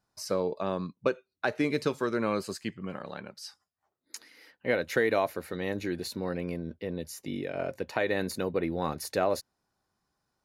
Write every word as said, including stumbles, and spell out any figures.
So, um, but I think until further notice, let's keep him in our lineups. I got a trade offer from Andrew this morning, and, and it's the uh, the tight ends nobody wants. Dallas